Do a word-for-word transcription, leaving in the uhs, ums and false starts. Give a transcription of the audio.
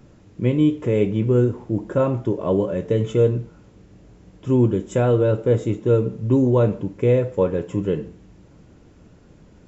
many caregiver who come to our attention through the child welfare system do want to care for their children